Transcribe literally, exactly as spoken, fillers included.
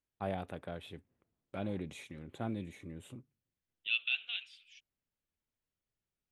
hayata karşı. Ben öyle düşünüyorum. Sen ne düşünüyorsun? Ya ben de aynısını düşünüyorum.